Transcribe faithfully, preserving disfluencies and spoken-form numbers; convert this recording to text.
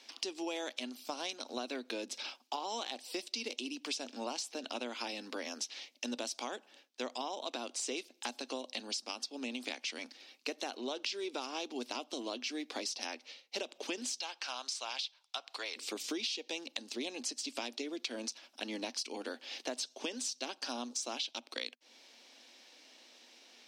activewear, and fine leather goods, all at fifty to eighty percent less than other high-end brands. And the best part? They're all about safe, ethical, and responsible manufacturing. Get that luxury vibe without the luxury price tag. Hit up quince.com slash upgrade for free shipping and three sixty-five day returns on your next order. That's quince.com slash upgrade.